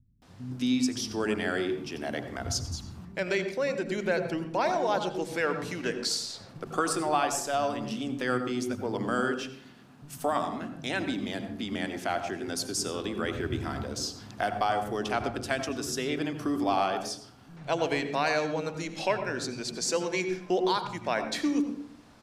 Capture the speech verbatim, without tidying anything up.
these extraordinary genetic medicines. And they plan to do that through biological therapeutics. The personalized cell and gene therapies that will emerge from and be, man be manufactured in this facility right here behind us at BioForge have the potential to save and improve lives. Elevate Bio, one of the partners in this facility, will occupy two